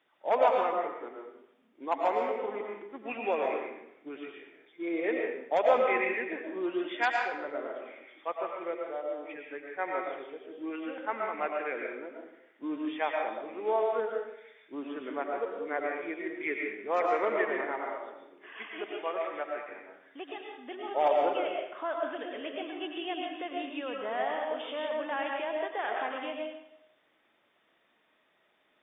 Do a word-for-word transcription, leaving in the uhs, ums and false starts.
Allah rahmetsin. Maqomini qurulishni buzib oladi. Keyin odam beriladi, o'zi shaxsan nima fotosuratlarni o'shadagi hammasi o'zi hamma materiallarni o'zi shaxsan buzib oldi. O'zi nima qilib ularga yerib berdi. Yordam berdi hammasi. Bitta qora shunaqa ekan. Lekin Dilmurod hozir lekin bizga kelgan bitta videoda o'sha bular aytayapti-da, haligi